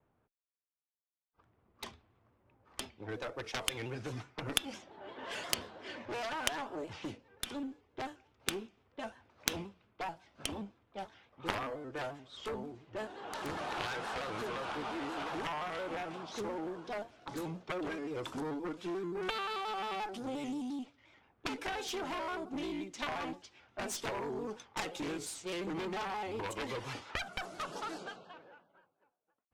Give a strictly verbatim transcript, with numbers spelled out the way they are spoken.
You heard that? We're chopping in rhythm. Where are we? Dum da dum da dum da dum da heart and soul da. I fell in love with you, heart and soul da. Dum the way I flew you madly, because you held me tight and stole a kiss in the night.